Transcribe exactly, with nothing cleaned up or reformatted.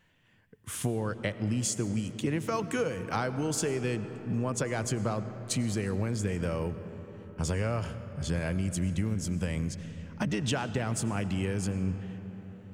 for at least a week, and it felt good. I will say that once I got to about Tuesday or Wednesday, though, I was like, oh, I said I need to be doing some things. I did jot down some ideas, and